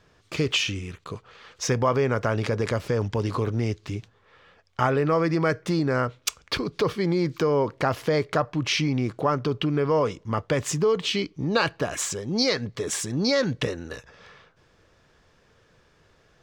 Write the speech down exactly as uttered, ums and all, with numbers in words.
Che circo! Se può avere una tanica di caffè e un po' di cornetti? Alle nove di mattina? Tutto finito, caffè e cappuccini, quanto tu ne vuoi, ma pezzi dolci? Natas, nientes, nienten!